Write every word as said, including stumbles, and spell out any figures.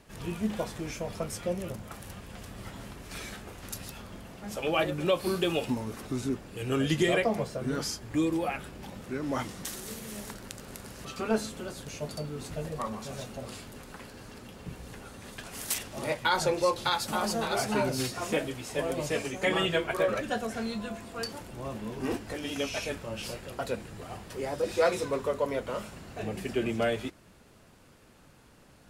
Vite, vite, parce que je suis en train de scanner là. sama waa ji du noppalu de moom. mais noonu liggéey rek. dóor waar. je te laisse, je te laisse, je suis en train de scanner. mais as ngoog as as as. sedd bi sedd bi sedd bi kañ la ñuy dem Athènes. tu attends cinq minutes de plus pour les gens. waaw waaw. kañ la ñuy dem Athènes. Athènes waaw. yaa ngi yaa ngi sa balcon combien de temps. man fi mu toll nii maa ngi fi.